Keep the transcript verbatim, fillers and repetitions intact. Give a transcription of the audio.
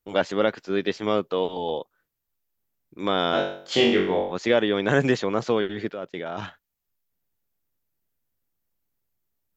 がしばらく続いてしまうと、まあ、権力を欲しがるようになるんでしょうな、そういう人たちが。